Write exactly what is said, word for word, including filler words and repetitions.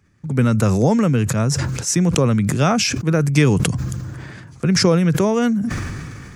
בין הדרום למרכז, לשים אותו על המגרש ולאתגר אותו. אבל אם שואלים את אורן,